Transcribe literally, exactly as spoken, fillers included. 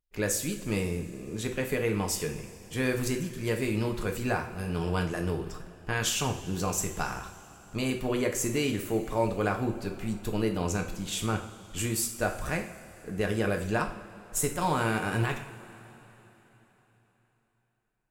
la suite, mais j'ai préféré le mentionner. Je vous ai dit qu'il y avait une autre villa, non loin de la nôtre. Un champ nous en sépare. Mais pour y accéder, il faut prendre la route, puis tourner dans un petit chemin. Juste après, derrière la villa, s'étend un, un,